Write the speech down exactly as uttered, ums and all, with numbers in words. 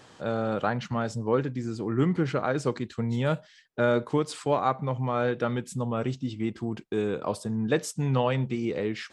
äh, reinschmeißen wollte, dieses olympische Eishockeyturnier, äh, kurz vorab nochmal, damit es nochmal richtig wehtut, äh, aus den letzten neun D E L-Spielen